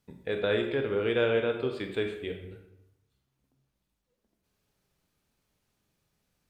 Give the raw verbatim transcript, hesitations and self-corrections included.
eta Iker begira geratu zitzaizkion.